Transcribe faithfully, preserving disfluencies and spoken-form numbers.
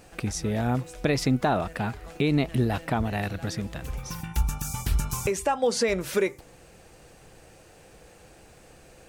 que se ha presentado acá en la Cámara de Representantes. Estamos en Frecuencia.